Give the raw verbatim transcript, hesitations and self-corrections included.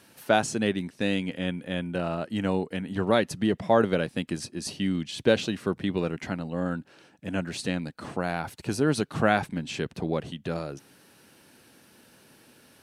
fascinating thing, and and uh, you know, and you're right, to be a part of it, I think is is huge, especially for people that are trying to learn and understand the craft, because there's a craftsmanship to what he does.